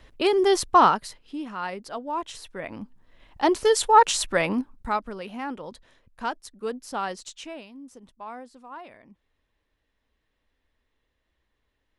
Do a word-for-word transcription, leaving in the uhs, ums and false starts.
In this box, he hides a watch spring, and this watch spring, properly handled, cuts good-sized chains and bars of iron.